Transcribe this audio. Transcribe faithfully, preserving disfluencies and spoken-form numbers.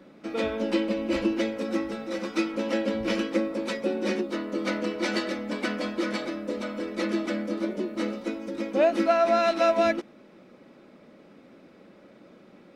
Estaba la vaca.